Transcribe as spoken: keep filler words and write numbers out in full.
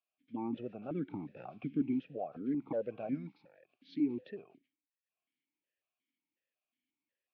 bonds with another compound to produce water and carbon dioxide, C O two.